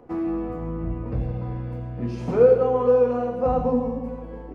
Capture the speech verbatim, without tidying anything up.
Les cheveux dans le lavabo,